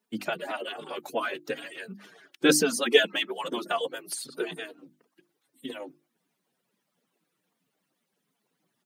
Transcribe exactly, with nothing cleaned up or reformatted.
he kind of had a, a quiet day. And this is, again, maybe one of those elements, and, you know,